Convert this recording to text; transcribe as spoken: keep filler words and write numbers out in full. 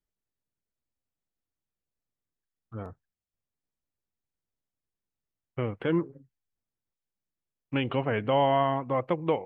À. Ừ, thế mình có phải đo đo tốc độ